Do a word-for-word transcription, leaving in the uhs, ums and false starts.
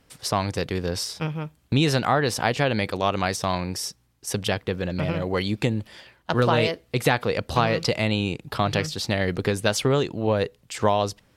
songs that do this. Mm-hmm. Me as an artist, I try to make a lot of my songs subjective in a manner mm-hmm. where you can apply relate it. Exactly apply mm-hmm. it to any context mm-hmm. or scenario, because that's really what draws